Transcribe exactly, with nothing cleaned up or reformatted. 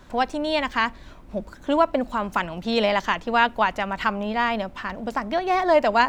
เพราะว่าที่นี่นะคะผมเรียกว่าเป็นความฝันของพี่เลยล่ะค่ะที่ว่ากว่าจะมาทำนี้ได้เนี่ยผ่านอุปสรรคเยอะแยะเลยแต่ว่า